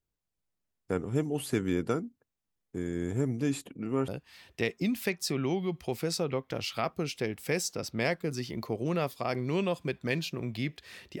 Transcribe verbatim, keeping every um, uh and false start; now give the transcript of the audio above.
Yani hem o seviyeden e, hem de işte üniversite. Der Infektiologe Professor Doktor Schrappe stellt fest, dass Merkel sich in Corona-Fragen nur noch mit Menschen umgibt, die